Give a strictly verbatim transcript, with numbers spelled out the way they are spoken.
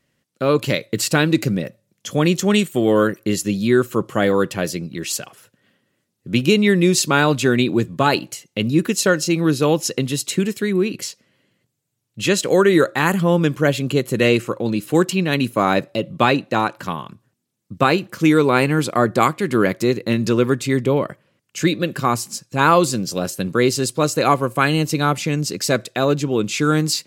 Okay, it's time to commit. twenty twenty-four is the year for prioritizing yourself. Begin your new smile journey with Byte, and you could start seeing results in just two to three weeks. Just order your at-home impression kit today for only fourteen ninety-five at byte dot com. Byte clear aligners are doctor-directed and delivered to your door. Treatment costs thousands less than braces, plus they offer financing options, accept eligible insurance,